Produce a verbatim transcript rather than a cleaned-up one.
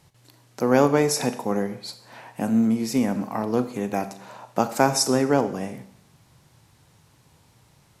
The railway's headquarters and museum are located at Buckfastleigh Railway.